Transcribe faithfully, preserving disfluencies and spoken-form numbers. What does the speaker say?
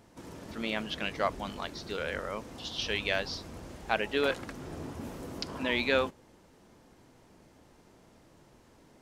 For me, I'm just going to drop one like steel arrow just to show you guys how to do it. And there you go.